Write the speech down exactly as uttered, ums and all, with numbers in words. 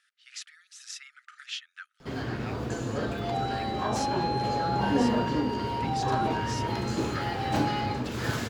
He experienced the same impression that one